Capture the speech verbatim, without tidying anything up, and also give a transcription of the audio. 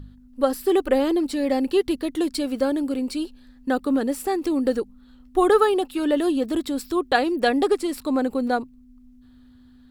బస్సులో ప్రయాణం చేయడానికి టిక్కెట్లు ఇచ్చే విధానం గురించి నాకు మనశ్శాంతి ఉండదు. పొడవైన క్యూలలో ఎదురుచూస్తూ టైం దండగ చేసుకోమనుకుందాం.